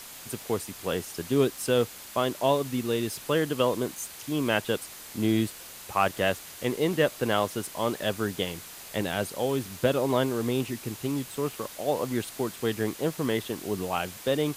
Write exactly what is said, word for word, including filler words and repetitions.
It's of course the place to do it. So find all of the latest player developments, team matchups, news, podcasts, and in-depth analysis on every game. And as always, BetOnline remains your continued source for all of your sports wagering information with live betting,